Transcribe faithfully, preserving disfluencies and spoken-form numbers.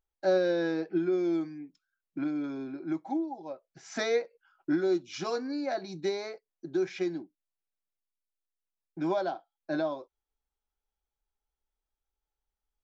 euh, le, le, le cours, c'est le Johnny Hallyday de chez nous. Voilà. Alors,